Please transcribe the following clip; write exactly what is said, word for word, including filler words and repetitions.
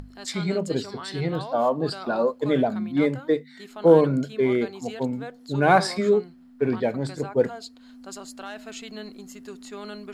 Es Oxígeno, handelt pero sich este um einen oxígeno Rauch estaba oder mezclado en auch el äh, Caminata, ambiente die von einem con, Team eh, como organisiert con wird, un sowie aber auch ácido, von pero ya Anfang nuestro gesagt cuerpo hast, dass aus drei verschiedenen Institutionen